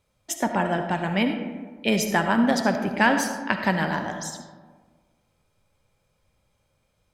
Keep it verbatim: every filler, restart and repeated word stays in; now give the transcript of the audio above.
Aquesta part del parament és de bandes verticals acanalades.